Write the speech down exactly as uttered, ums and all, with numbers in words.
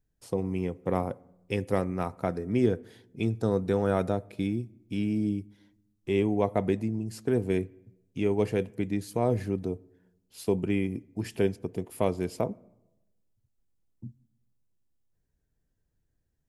São minha para entrar na academia, então eu dei uma olhada aqui e eu acabei de me inscrever. E eu gostaria de pedir sua ajuda sobre os treinos que eu tenho que fazer, sabe?